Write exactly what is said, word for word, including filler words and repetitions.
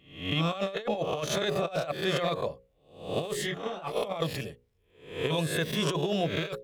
ମାନେ ମୋ ପଛରେ ଥିବା ଯାତ୍ରୀ ଜଣକ ମୋ ସିଟ୍‌ରୁ ହାତ ମାରୁଥିଲେ ଏବଂ ସେଥିଯୋଗୁଁ ମୁଁ